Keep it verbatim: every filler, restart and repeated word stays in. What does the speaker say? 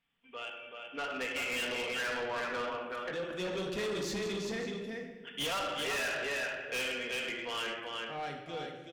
but, but nothing they can't handle with gravel work. They'll, they'll be okay with sixty, sixty, okay? Yeah, yeah, yeah, they'll be fine, fine. All right, good.